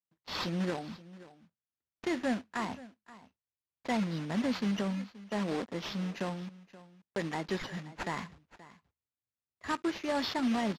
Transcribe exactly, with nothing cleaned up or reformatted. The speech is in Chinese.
形容这份爱在你们的心中，在我的心中本来就存在，它不需要向外